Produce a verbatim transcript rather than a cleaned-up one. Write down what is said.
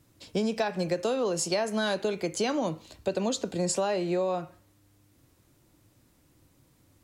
Я никак не готовилась, я знаю только тему, потому что принесла ее